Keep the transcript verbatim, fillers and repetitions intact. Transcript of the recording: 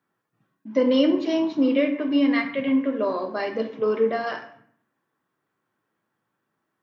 The name change needed to be enacted into law by the Florida